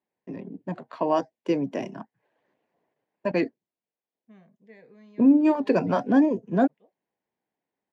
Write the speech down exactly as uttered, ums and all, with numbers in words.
なんか変わってみたいな。なんかうん、で、運用運用ってか、ななんなん